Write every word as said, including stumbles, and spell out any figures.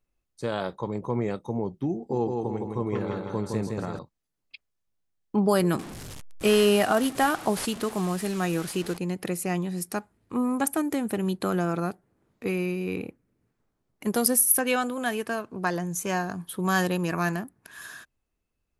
O sea, ¿comen comida como tú o comen comida concentrada? Bueno, eh, ahorita Osito, como es el mayorcito, tiene trece años, está mm, bastante enfermito, la verdad. Eh, entonces está llevando una dieta balanceada, su madre, mi hermana.